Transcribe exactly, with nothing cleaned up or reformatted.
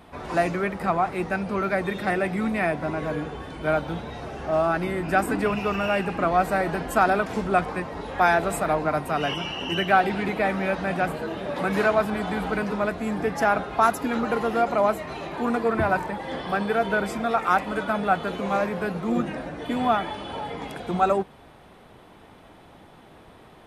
Light weight खावा, येताना थोडं काहीतरी खायला घेऊन या येताना घरी घरातून, आणि जास्त जेवण करू नका. इथं प्रवास आहे, इथं चालायला खूप लागते, पायाचा सराव करा चालायचा. इथं गाडी बिडी काय मिळत नाही जास्त. मंदिरापासून इथे दिवसपर्यंत तुम्हाला तीन ते चार पाच किलोमीटरचा जो प्रवास पूर्ण करून यावं लागते. मंदिरात दर्शनाला आतमध्ये थांबला तर तुम्हाला तिथं दूध किंवा तुम्हाला